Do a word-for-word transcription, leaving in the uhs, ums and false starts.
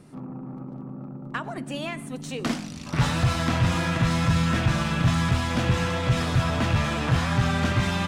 I want to dance with you.